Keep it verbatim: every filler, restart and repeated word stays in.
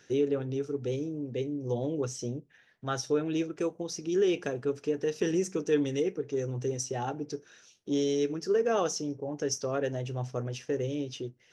Ele é um livro bem, bem longo, assim, mas foi um livro que eu consegui ler, cara, que eu fiquei até feliz que eu terminei, porque eu não tenho esse hábito, e muito legal, assim, conta a história, né, de uma forma diferente,